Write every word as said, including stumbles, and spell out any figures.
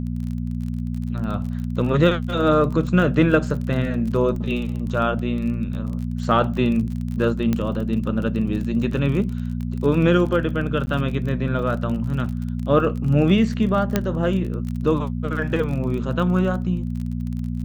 हाँ, तो मुझे अ, कुछ ना दिन लग सकते हैं, दो दिन, चार दिन, सात दिन, दस दिन, चौदह दिन, पंद्रह दिन, बीस दिन, जितने भी। वो मेरे ऊपर डिपेंड करता है मैं कितने दिन लगाता हूँ, है ना। और मूवीज की बात है तो भाई दो घंटे में मूवी खत्म हो जाती है।